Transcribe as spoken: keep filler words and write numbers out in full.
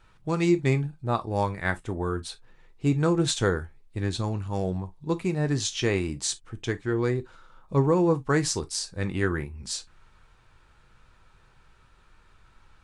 One evening, not long afterwards, he noticed her in his own home looking at his jades, particularly a row of bracelets and earrings.